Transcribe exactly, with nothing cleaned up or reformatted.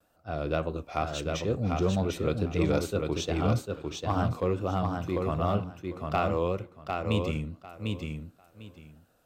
در واقع پخش میشه، اونجا ما به صورت پیوسته پشت هم آهنگ‌ها رو تو هم توی کانال قرار میدیم میدیم